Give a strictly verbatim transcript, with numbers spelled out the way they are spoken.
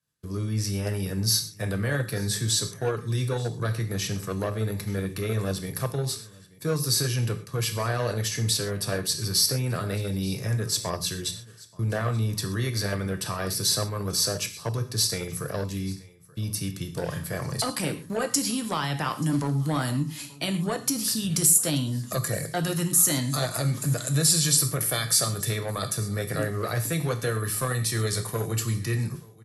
Louisianians and Americans who support legal recognition for loving and committed gay and lesbian couples, Phil's decision to push vile and extreme stereotypes is a stain on A and E and its sponsors, who now need to re-examine their ties to someone with such public disdain for L G B T people and families. Okay, what did he lie about, number one, and what did he disdain? Okay, other than sin. I, I'm, this is just to put facts on the table, not to make an argument. I think what they're referring to is a quote which we didn't